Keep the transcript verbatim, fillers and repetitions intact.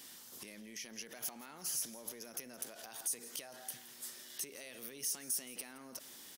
Bienvenue chez M G Performance. On va vous présenter notre Arctic quatre T R V cinq cent cinquante